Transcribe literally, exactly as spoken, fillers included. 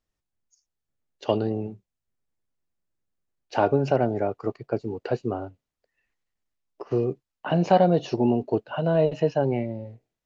저는 작은 사람이라 그렇게까지 못하지만 그 한 사람의 죽음은 곧 하나의 세상에